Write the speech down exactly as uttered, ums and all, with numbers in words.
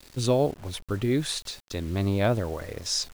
The result was produced in many other ways.